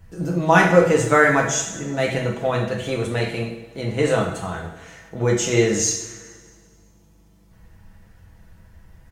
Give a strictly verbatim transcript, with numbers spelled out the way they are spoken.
My book is very much making the point that he was making in his own time, which is